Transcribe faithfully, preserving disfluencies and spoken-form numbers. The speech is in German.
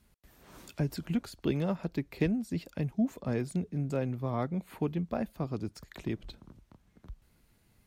Als Glücksbringer hatte Ken sich ein Hufeisen in seinen Wagen vor den Beifahrersitz geklebt.